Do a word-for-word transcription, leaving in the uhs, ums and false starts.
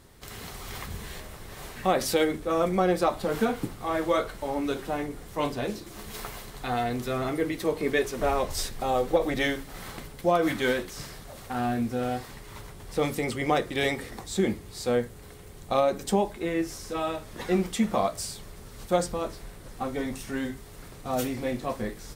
Hi, so uh, my name is Alp Toker. I work on the Clang front end, and uh, I'm going to be talking a bit about uh, what we do, why we do it, and uh, some of the things we might be doing soon. So uh, the talk is uh, in two parts. First part, I'm going through uh, these main topics.